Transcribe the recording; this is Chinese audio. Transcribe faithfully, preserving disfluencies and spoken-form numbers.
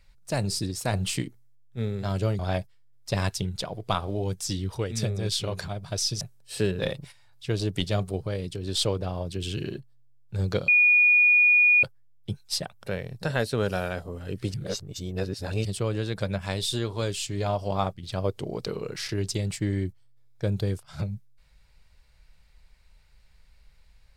暂时散去，嗯，然后就赶快加紧脚步，把握机会，趁这时候赶快把事情、嗯、是对，就是比较不会就是受到就是那个影响，对，但还是会来来回回，毕竟你是那是想你说就是可能还是会需要花比较多的时间去跟对方